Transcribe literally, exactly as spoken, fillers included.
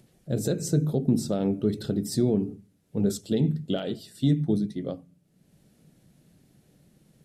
Ersetze Gruppenzwang durch Tradition, und es klingt gleich viel positiver.